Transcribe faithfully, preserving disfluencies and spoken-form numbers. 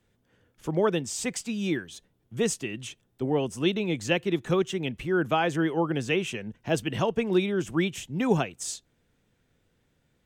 For more than sixty years, Vistage, the world's leading executive coaching and peer advisory organization, has been helping leaders reach new heights.